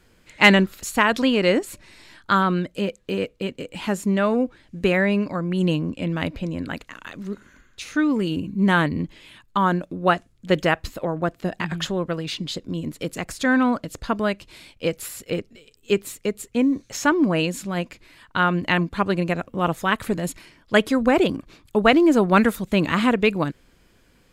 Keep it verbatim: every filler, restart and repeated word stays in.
And um, sadly, it is. Um, it, it, it, it has no bearing or meaning, in my opinion, like uh, truly none on what the depth or what the mm-hmm. actual relationship means. It's external, it's public, it's it it's it's in some ways like, um, and I'm probably going to get a lot of flack for this, like your wedding. A wedding is a wonderful thing. I had a big one.